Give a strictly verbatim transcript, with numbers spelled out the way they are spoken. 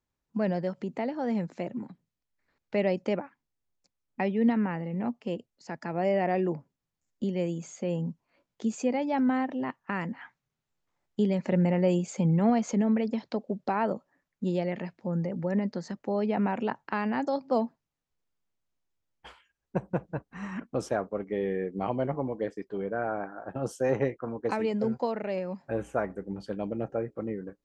Bueno, de hospitales o de enfermos, pero ahí te va. Hay una madre, ¿no? Que se acaba de dar a luz y le dicen, quisiera llamarla Ana. Y la enfermera le dice, no, ese nombre ya está ocupado. Y ella le responde, bueno, entonces puedo llamarla Ana dos dos. O sea, porque más o menos como que si estuviera, no sé, como que si... Abriendo un correo. Exacto, como si el nombre no está disponible.